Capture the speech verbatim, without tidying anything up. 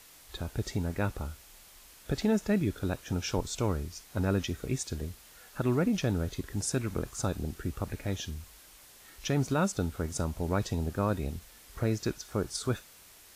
to Petina Gappa. Petina's debut collection of short stories, An Elegy for Easterly, had already generated considerable excitement pre-publication. James Lasdon, for example, writing in The Guardian, praised it for its swift